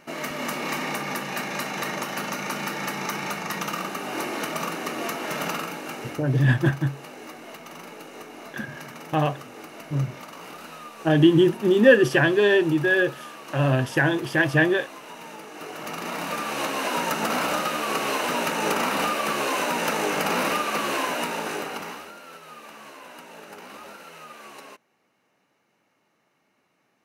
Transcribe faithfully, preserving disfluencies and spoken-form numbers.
好，嗯，啊，你你你那想一个你的呃，想想想一个。